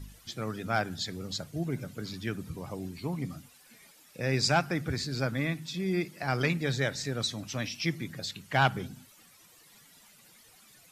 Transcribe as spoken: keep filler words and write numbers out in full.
extraordinário de segurança pública, presidido pelo Raul Jungmann, é exata e precisamente, além de exercer as funções típicas que cabem